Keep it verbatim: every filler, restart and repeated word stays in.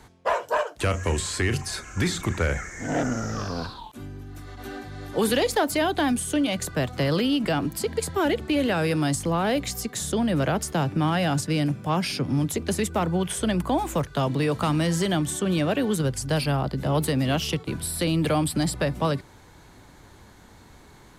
Ķerpa uz sirds, diskutē. Uzreiz tāds jautājums suņa ekspertē Līgam. Cik vispār ir pieļaujamais laiks, cik suni var atstāt mājās vienu pašu, un cik tas vispār būtu sunim komfortabli, jo, kā mēs zinām, suņi jau arī uzvedas dažādi. Daudziem ir atšķirības sindroms, nespēja palikt